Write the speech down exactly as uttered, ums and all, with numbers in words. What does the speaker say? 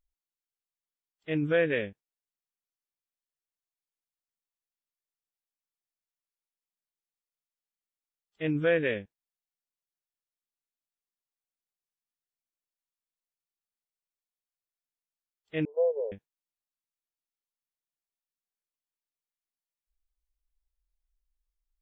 Envere. Envere. Envere.